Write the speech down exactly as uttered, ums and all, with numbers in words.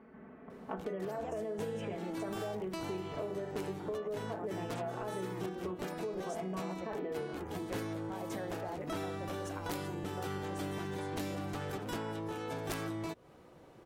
After the last renovation, some vendors switched over to disposable cutlery while others used both disposable and normal cutlery. Proprietary battery.